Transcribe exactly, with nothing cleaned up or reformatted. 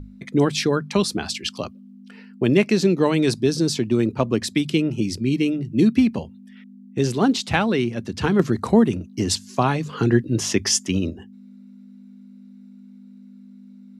North Shore Toastmasters Club. When Nick isn't growing his business or doing public speaking, he's meeting new people. His lunch tally at the time of recording is five hundred sixteen.